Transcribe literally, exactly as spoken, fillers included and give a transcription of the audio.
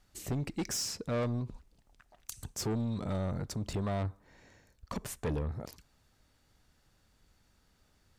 ThinkX ähm, zum, äh, zum Thema Kopfbälle.